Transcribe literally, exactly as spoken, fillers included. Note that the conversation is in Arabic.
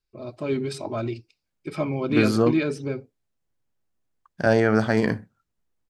طيب يصعب عليك تفهم هو ليه أس... ليه بالظبط. أسباب. أيوة ده حقيقي.